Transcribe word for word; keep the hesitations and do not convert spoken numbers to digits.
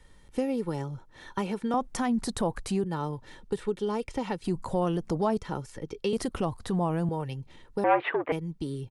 Very well. I have not time to talk to you now, but would like to have you call at the White House at eight o'clock tomorrow morning, where I shall then be.